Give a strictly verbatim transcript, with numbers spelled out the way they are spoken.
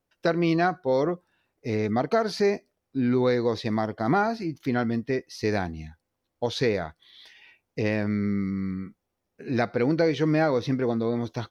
termina por eh, marcarse, luego se marca más y finalmente se daña. O sea, eh, la pregunta que yo me hago siempre cuando vemos estas